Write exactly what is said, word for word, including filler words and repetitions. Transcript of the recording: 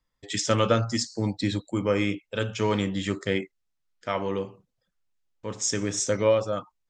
ci stanno tanti spunti su cui poi ragioni e dici ok, cavolo, forse questa cosa.